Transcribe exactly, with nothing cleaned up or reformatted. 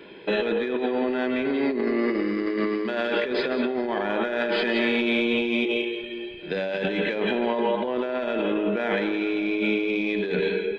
يقدرون مما كسبوا على شيء ذلك هو الضلال البعيد